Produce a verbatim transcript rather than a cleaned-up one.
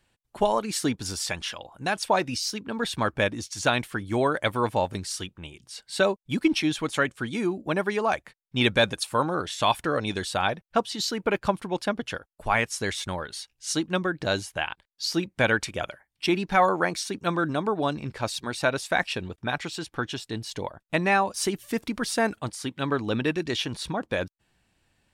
Quality sleep is essential, and that's why the Sleep Number Smart Bed is designed for your ever-evolving sleep needs. So you can choose what's right for you whenever you like. Need a bed that's firmer or softer on either side? Helps you sleep at a comfortable temperature. Quiets their snores. Sleep Number does that. Sleep better together. J D Power ranks Sleep Number number one in customer satisfaction with mattresses purchased in-store. And now, save fifty percent on Sleep Number limited edition smart beds